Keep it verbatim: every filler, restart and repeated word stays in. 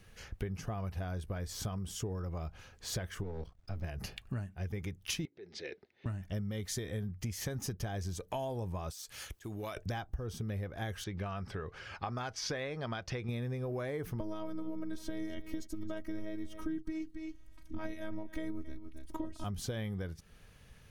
been traumatized by some sort of a sexual event. Right. I think it cheapens it. Right. And makes it and desensitizes all of us to what that person may have actually gone through. I'm not saying, I'm not taking anything away from allowing the woman to say that kiss to the back of the head is creepy. I am okay with it, of course. I'm saying that it's